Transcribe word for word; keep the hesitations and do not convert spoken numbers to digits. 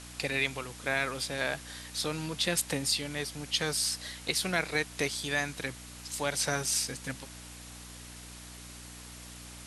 querer involucrar, o sea, son muchas tensiones, muchas, es una red tejida entre fuerzas, entre